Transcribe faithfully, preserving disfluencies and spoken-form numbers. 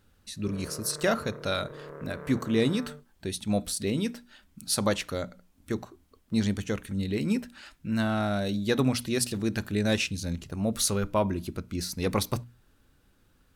В других соцсетях это Пюк Леонид, то есть мопс Леонид, собачка Пюк, нижнее подчеркивание, Леонид. Я думаю, что если вы так или иначе, не знаю, какие-то мопсовые паблики подписаны, я просто